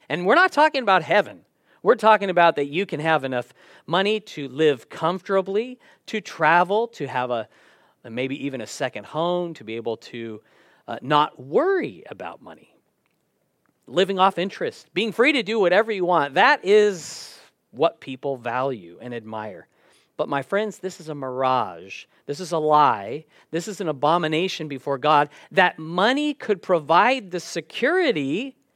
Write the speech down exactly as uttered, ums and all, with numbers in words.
And we're not talking about heaven. We're talking about that you can have enough money to live comfortably, to travel, to have a maybe even a second home, to be able to uh, not worry about money. Living off interest, being free to do whatever you want. That is what people value and admire. But my friends, this is a mirage. This is a lie. This is an abomination before God, that money could provide the security